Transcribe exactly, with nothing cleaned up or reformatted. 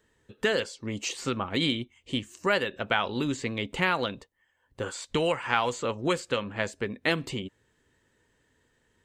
This reached Sima Yi. He fretted about losing a talent. The storehouse of wisdom has been emptied.